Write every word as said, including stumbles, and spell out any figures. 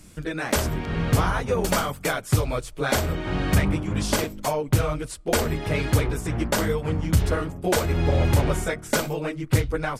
Then asked me, why your mouth got so much platinum? Thanking you to shift all young and sporty. Can't wait to see you grill when you turn forty. Born from a sex symbol and you can't pronounce